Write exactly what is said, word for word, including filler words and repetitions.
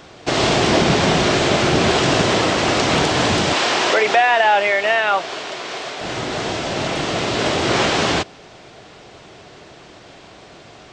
Pretty bad out here now.